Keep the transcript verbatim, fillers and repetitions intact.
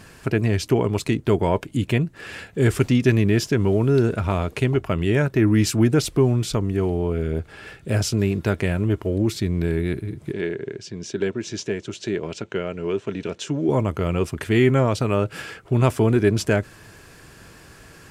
for den her historie måske dukker op igen, øh, fordi den i næste måned har kæmpe premiere. Det er Reese Witherspoon, som jo øh, er sådan en, der gerne vil bruge sin, øh, øh, sin celebrity-status til også at gøre noget for litteraturen og gøre noget for kvinder og sådan noget. Hun har fundet den stærk